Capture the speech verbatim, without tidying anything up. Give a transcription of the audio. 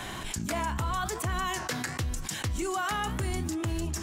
Yeah, all the time you are with me.